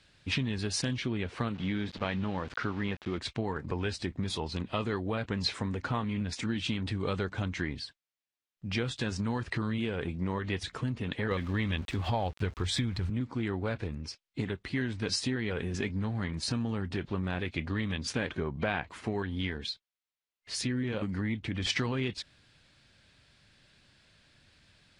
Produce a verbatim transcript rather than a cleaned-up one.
is essentially a front used by North Korea to export ballistic missiles and other weapons from the communist regime to other countries. Just as North Korea ignored its Clinton-era agreement to halt the pursuit of nuclear weapons, it appears that Syria is ignoring similar diplomatic agreements that go back four years. Syria agreed to destroy its